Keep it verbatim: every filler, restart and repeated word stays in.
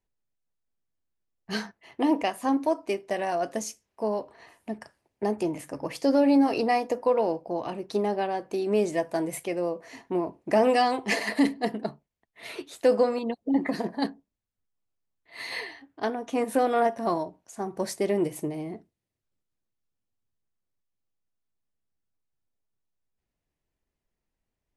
あ、なんか散歩って言ったら、私、こう、なんか、なんて言うんですか、こう、人通りのいないところをこう歩きながらっていうイメージだったんですけど、もうガンガンあの、人混みの中あの喧騒の中を散歩してるんですね。